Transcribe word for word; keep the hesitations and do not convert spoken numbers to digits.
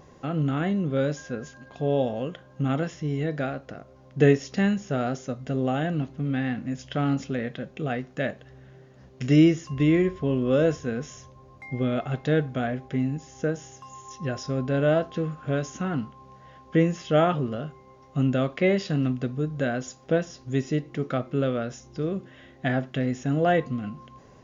are nine verses called Narasiha Gatha. The stanzas of the Lion of a Man is translated like that. These beautiful verses were uttered by Princess Yasodhara to her son, Prince Rahula, on the occasion of the Buddha's first visit to Kapilavastu after his enlightenment.